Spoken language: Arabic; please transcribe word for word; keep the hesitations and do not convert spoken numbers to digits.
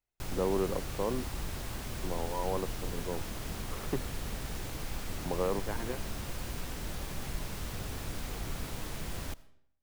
دوري الأبطال ما هو هو نفس النظام. ما غيروا فيه حاجة.